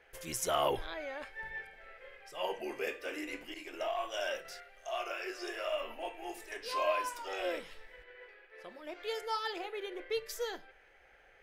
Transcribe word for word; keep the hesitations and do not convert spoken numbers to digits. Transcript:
Die Sau. Ah ja. Saumul, webt dann hier die Brie gelagert. Ah, da ist er ja. Rob auf den Scheißdreck. Saumul, habt ihr es noch alle her mit in die Bichse?